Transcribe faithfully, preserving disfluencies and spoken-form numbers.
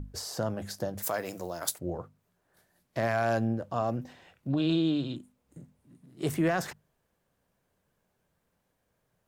some extent, fighting the last war. And um, we, if you ask